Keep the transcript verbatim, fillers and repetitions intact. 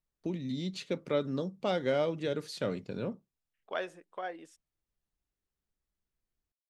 política para não pagar o diário oficial, entendeu? Quais, quais